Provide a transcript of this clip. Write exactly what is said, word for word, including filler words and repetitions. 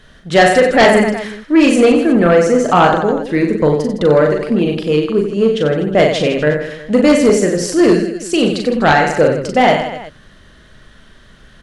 Just at present, reasoning from noises audible through the bolted door that communicated with the adjoining bedchamber, the business of a sleuth seemed to comprise going to bed.